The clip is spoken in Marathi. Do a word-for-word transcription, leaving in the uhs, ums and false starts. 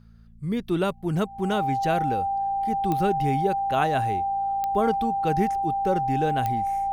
मी तुला पुनःपुन्हा विचारलं की तुझं ध्येय काय आहे, पण तू कधीच उत्तर दिलं नाहीस.